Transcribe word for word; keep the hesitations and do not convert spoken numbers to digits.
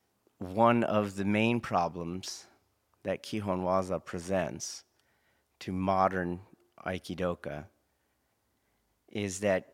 one of the main problems that Kihon Waza presents to modern Aikidoka is that